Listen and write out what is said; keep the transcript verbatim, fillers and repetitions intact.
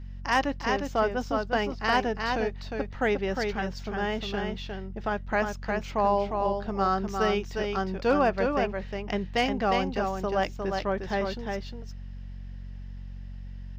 Additive, additive so this so is this being is added, added to, to the previous, the previous transformation. transformation. If I press, if I press Control, Control or Command, or Command Z, Z to undo, to undo everything, everything and then and go then and just select, select this rotation,